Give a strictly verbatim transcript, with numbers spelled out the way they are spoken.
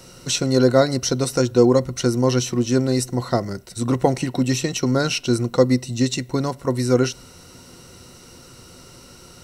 się nielegalnie przedostać do Europy przez Morze Śródziemne jest Mohamed. Z grupą kilkudziesięciu mężczyzn, kobiet i dzieci płynął w prowizorycznym